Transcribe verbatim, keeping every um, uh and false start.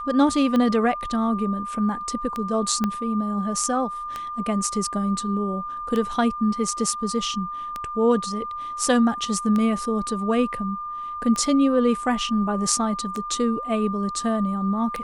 but not even a direct argument from that typical Dodgson female herself against his going to law could have heightened his disposition towards it so much as the mere thought of Wakem, continually freshened by the sight of the too able attorney on market